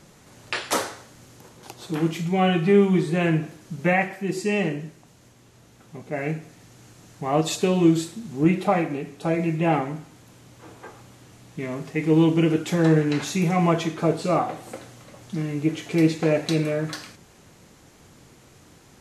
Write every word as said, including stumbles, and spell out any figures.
So what you'd want to do is then back this in, okay, while it's still loose, retighten it, tighten it down, you know, take a little bit of a turn and then see how much it cuts off. And then get your case back in there.